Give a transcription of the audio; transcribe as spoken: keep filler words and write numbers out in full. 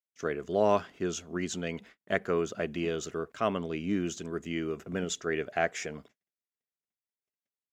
administrative law. His reasoning echoes ideas that are commonly used in review of administrative action.